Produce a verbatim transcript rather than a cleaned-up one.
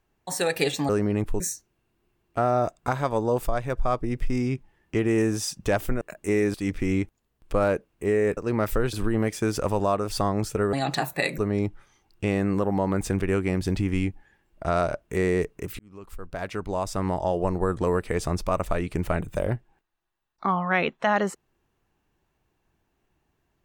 Also occasionally really meaningful. Uh, I have a lo-fi hip-hop E P. It is definitely is E P, but it my first remixes of a lot of songs that are really on Tough Pig for me in little moments in video games and T V. Uh, it, if you look for Badger Blossom, all one word, lowercase, on Spotify, you can find it there. All right, that is